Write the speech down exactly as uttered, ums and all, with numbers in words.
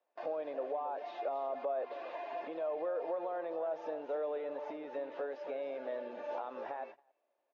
Disappointing to watch, uh, but you know we're we're learning lessons early in the season, first game, and I'm happy.